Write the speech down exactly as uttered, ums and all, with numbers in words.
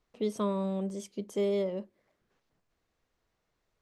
puisse en discuter. euh.